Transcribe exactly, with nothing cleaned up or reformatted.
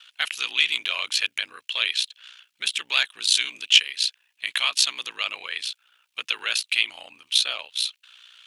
After the leading dogs had been replaced, Mister Black resumed the chase and caught some of the runaways, but the rest came home themselves.